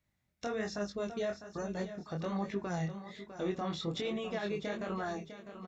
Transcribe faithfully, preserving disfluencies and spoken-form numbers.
तब एहसास हुआ कि यार पुराना लाइफ खत्म हो चुका है, अभी तो हम सोचे ही नहीं कि आगे क्या करना है।